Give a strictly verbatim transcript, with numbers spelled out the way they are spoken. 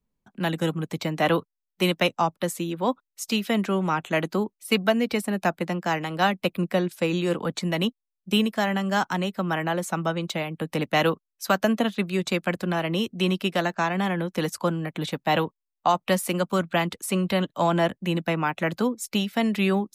నలుగురు మృతి చెందారు. దీనిపై ఆప్టస్ సీఈఓ స్టీఫెన్ రూ మాట్లాడుతూ సిబ్బంది చేసిన తప్పిదం కారణంగా టెక్నికల్ ఫెయిల్యూర్ వచ్చిందని, దీని కారణంగా అనేక మరణాలు సంభవించాయంటూ తెలిపారు. స్వతంత్ర రివ్యూ చేపడుతున్నారని, దీనికి గల కారణాలను తెలుసుకోనున్నట్లు చెప్పారు. ఆప్టస్ సింగపూర్ బ్రాంచ్ సింగ్టన్ ఓనర్ దీనిపై మాట్లాడుతూ స్టీఫెన్ రియూ